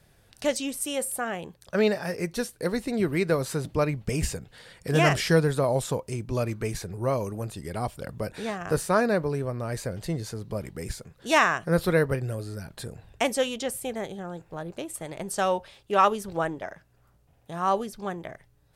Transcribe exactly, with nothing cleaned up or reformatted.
Because you see a sign. I mean, it just, everything you read, though, it says Bloody Basin. And then yes. I'm sure there's also a Bloody Basin Road once you get off there. But yeah. the sign, I believe, on the I seventeen just says Bloody Basin. Yeah. And that's what everybody knows is that, too. And so you just see that, you know, like Bloody Basin. And so you always wonder. You always wonder.